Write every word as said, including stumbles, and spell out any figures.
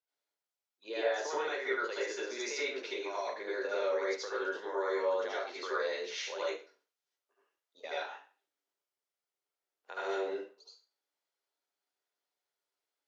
Yeah, it's one of my favorite places. We stayed in Kitty Hawk near the Wrights Brothers Memorial and Jockey's Ridge. Like, yeah. Um,